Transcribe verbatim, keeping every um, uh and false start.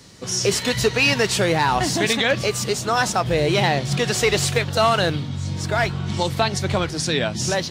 It's good to be in the treehouse. Feeling good? It's it's nice up here, yeah. It's good to see the script on and it's great. Well, thanks for coming to see us. Pleasure.